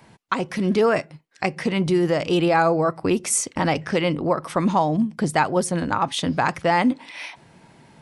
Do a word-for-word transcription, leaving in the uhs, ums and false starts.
I couldn't do it. I couldn't do the eighty-hour work weeks, and I couldn't work from home because that wasn't an option back then.